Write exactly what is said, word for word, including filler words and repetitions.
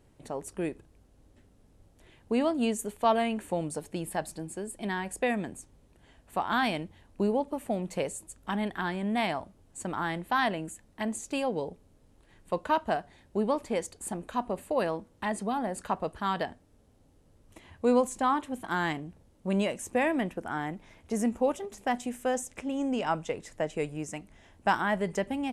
metals group. We will use the following forms of these substances in our experiments. For iron, we will perform tests on an iron nail, some iron filings and steel wool. For copper, we will test some copper foil as well as copper powder. We will start with iron. When you experiment with iron, it is important that you first clean the object that you're using by either dipping it